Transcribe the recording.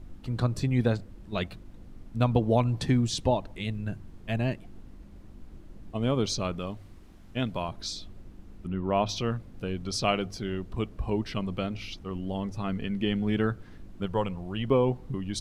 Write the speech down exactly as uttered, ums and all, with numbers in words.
can continue their like number one, two spot in N A. On the other side, though, Sandbox, the new roster, they decided to put Poach on the bench, their longtime in-game leader. They brought in Rebo, who used